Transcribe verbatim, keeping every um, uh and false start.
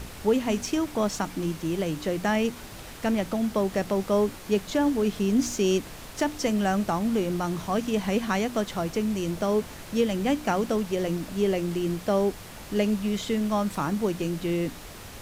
會係超過十年以嚟最低。今日公佈嘅報告亦將會顯示，執政兩黨聯盟可以喺下一個財政年度二零一九到二零二零年度令預算案返回盈餘。